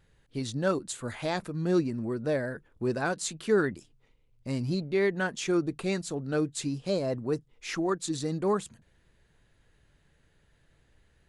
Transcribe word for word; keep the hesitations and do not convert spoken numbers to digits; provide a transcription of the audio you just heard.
His notes for half a million were there without security, and he dared not show the canceled notes he had with Schwartz's endorsement.